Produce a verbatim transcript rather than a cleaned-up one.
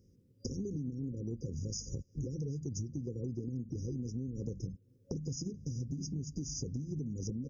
तालीम ईमान वालों का वस है। याद रहे कि झूठी गवाही देना इंतहाई मजमून आदत है और कसीर अहादीस में उसकी शदीद मजम्मत